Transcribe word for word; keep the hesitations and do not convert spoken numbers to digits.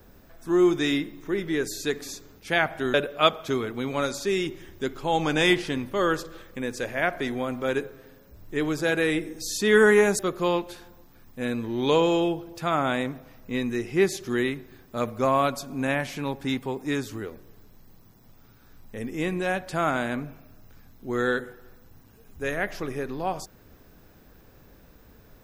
through the previous six chapters led up to it. We want to see the culmination first, and it's a happy one, but it, it was at a serious, difficult, and low time in the history of God's national people, Israel. And in that time where they actually had lost